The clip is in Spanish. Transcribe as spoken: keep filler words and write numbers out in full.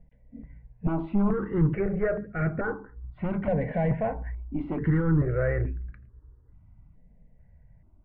Nació en Kiryat Ata, cerca de Haifa, y se crió en Israel.